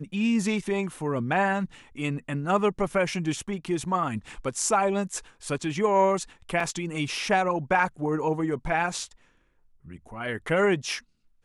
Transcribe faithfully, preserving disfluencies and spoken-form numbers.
an easy thing for a man in another profession to speak his mind, but silence, such as yours, casting a shadow backward over your past, require courage.